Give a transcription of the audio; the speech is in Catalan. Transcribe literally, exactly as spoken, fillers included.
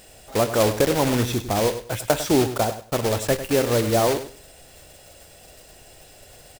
La que el terme municipal està solcat per la séquia reial